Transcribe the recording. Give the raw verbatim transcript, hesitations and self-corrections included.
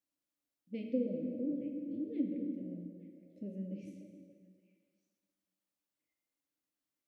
Vendo algo, não lembro dela fazendo isso.